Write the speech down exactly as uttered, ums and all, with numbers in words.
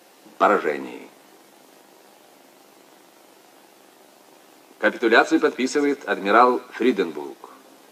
поражении. Капитуляцию подписывает адмирал Фриденбург.